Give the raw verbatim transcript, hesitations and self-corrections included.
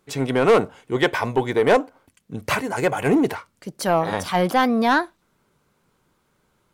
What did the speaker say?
챙기면은 이게 반복이 되면 탈이 나게 마련입니다. 그렇죠. 네. 잘 잤냐?